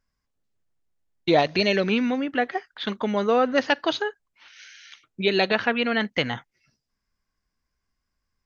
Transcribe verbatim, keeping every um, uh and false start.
Ya, tiene lo mismo mi placa, son como dos de esas cosas, y en la caja viene una antena.